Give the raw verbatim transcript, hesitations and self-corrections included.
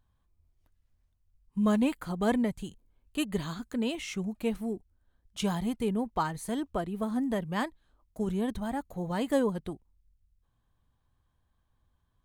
મને ખબર નથી કે ગ્રાહકને શું કહેવું જ્યારે તેનું પાર્સલ પરિવહન દરમિયાન કુરિયર દ્વારા ખોવાઈ ગયું હતું.